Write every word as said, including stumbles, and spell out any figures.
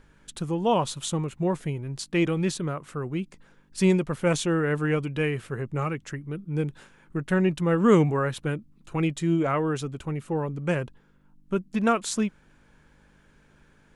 to the loss of so much morphine and stayed on this amount for a week, seeing the professor every other day for hypnotic treatment, and then returning to my room where I spent twenty-two hours of the twenty-four on the bed, but did not sleep.